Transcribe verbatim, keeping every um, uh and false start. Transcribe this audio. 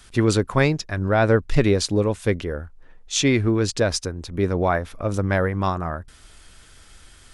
She was a quaint and rather piteous little figure, she who was destined to be the wife of the merry monarch.